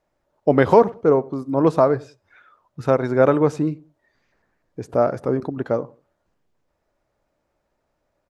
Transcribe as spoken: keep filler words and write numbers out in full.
O mejor, pero pues no lo sabes. O sea, arriesgar algo así está, está bien complicado.